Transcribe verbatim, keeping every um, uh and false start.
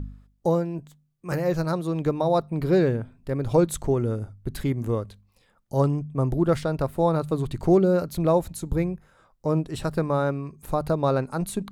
Und meine Eltern haben so einen gemauerten Grill, der mit Holzkohle betrieben wird. Und mein Bruder stand davor und hat versucht, die Kohle zum Laufen zu bringen. Und ich hatte meinem Vater mal ein Anzünd